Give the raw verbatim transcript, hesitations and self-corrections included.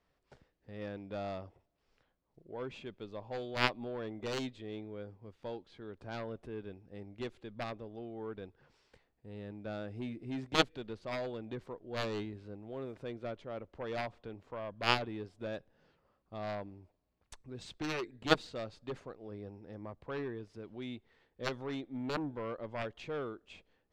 And uh, worship is a whole lot more engaging with, with folks who are talented and, and gifted by the Lord. And and uh, he, He's gifted us all in different ways. And one of the things I try to pray often for our body is that um, the Spirit gifts us differently. And, and my prayer is that we, every member of our church,